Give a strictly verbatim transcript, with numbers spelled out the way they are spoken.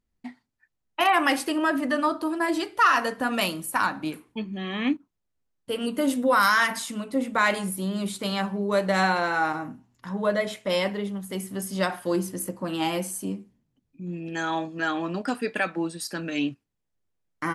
É, mas tem uma vida noturna agitada também, sabe? Uhum. Tem muitas boates, muitos barizinhos, tem a Rua da a Rua das Pedras, não sei se você já foi, se você conhece. Não, não, eu nunca fui para Búzios também.